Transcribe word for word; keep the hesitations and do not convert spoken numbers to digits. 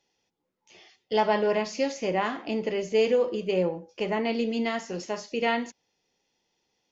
La valoració serà entre zero i deu, quedant eliminats els aspirants